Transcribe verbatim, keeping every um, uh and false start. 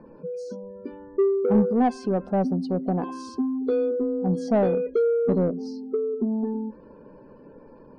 and bless your presence within us. And so it is.